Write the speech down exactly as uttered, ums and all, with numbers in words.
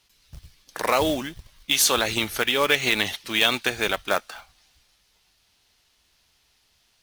Raúl hizo las inferiores en Estudiantes de La Plata.